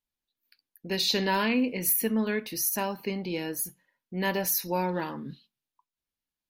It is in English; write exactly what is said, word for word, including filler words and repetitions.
The Shehnai is similar to South India's Nadaswaram.